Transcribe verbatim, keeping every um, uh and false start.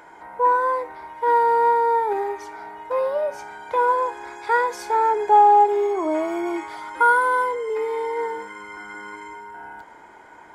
One has, please don't have somebody waiting on you.